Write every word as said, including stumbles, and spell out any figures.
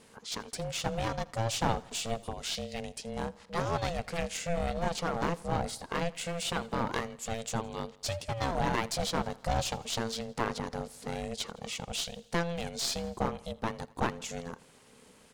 想听什么样的歌手说故事给你听呢？然后呢，也可以去乐唱 Live Voice 的 I G 上报按追踪哦。今天呢，我要来介绍的歌手，相信大家都非常的熟悉，当年星光一般的冠军啊。